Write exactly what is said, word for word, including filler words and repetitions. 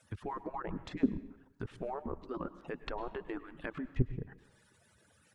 Before morning, too, the form of Lilith had dawned anew in every picture.